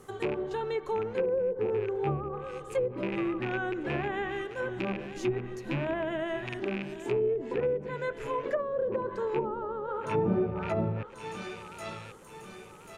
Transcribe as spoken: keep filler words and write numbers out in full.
Jamais connu de loi, si tu ne m'aimes pas, je t'aime. Si je t'aime, prends garde à toi.